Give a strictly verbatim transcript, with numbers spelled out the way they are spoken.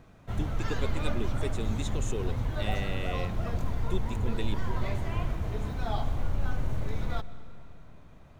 Tutti copertina blu, fece un disco solo, eh, tutti con dei libri.